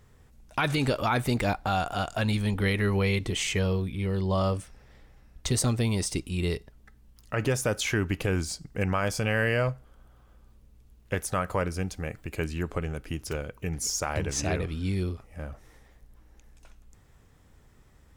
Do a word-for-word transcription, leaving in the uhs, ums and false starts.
I think I think a, a, a, an even greater way to show your love to something is to eat it. I guess that's true, because in my scenario, it's not quite as intimate because you're putting the pizza inside, inside of you. Inside of you. Yeah.